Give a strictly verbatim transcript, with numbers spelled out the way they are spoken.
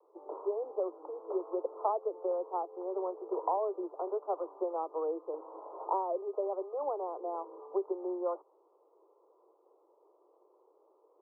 James O'Keefe is with Project Veritas, and they're the ones who do all of these undercover sting operations. Uh, they have a new one out now with the New York